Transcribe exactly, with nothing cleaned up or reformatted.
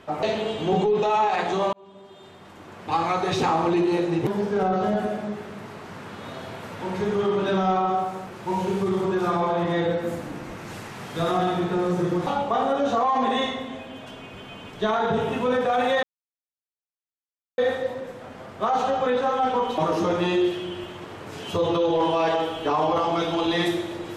মুকুলদা একজন বাংলাদেশ আওয়ামী লীগের বংশীপুর উপজেলা বংশীপুর উপজেলা আওয়ামী লীগের বাংলাদেশ আওয়ামী লীগ যার ভিত্তি বলে দাঁড়িয়ে রাষ্ট্র পরিচালনা করছে সৈনিক সদ্য বড় ভাই জাওহর আহমেদ মল্লিক